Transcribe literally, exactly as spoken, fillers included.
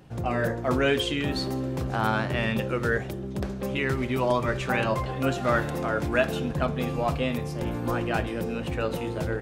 Our, our road shoes, uh, and over here we do all of our trail. Most of our, our reps from the companies walk in and say, my God, you have the most trail shoes I've ever